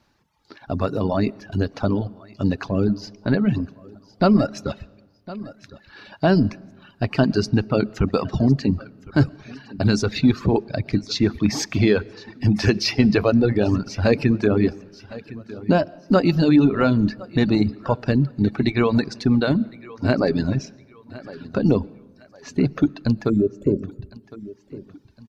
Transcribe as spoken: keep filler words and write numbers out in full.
about the light and the tunnel and the clouds and everything. None of that stuff. None of that stuff. And I can't just nip out for a bit of haunting. And there's a few folk I could cheerfully scare into a change of undergarments, I can tell you. Now, not even though you look around, maybe pop in and the pretty girl next to him down. That might be nice. But no, stay put until you're stable.